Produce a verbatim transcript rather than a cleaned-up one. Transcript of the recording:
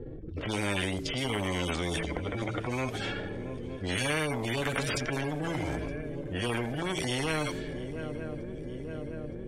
для ориентирования между ними. Поэтому я, я как раз это люблю. Я люблю, и я